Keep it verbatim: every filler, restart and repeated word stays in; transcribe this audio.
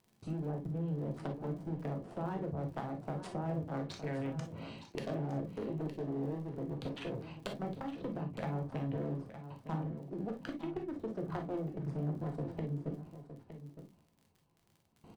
you like me, that like once we go outside of our thoughts, outside of our experience, uh, this really is a bigger picture. But my question, Doctor Alexander, is um, what, could you give us just a couple of examples of things that